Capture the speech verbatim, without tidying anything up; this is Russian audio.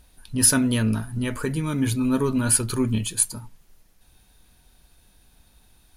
Несомненно, необходимо международное сотрудничество.